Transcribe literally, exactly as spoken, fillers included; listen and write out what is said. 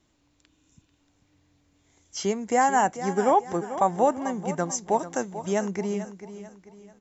чемпионат европы по водным видам спорта в венгрии